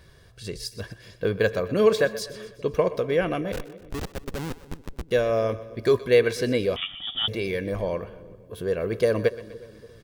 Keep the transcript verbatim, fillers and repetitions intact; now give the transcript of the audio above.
Precis, där vi berättar att nu har det släppts. Då pratar vi gärna med vilka, vilka upplevelser ni har, idéer ni har och så vidare. Vilka är de bästa?